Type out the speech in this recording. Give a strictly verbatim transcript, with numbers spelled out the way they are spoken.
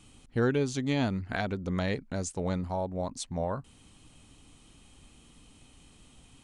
"Here it is again," added the mate as the wind hauled once more.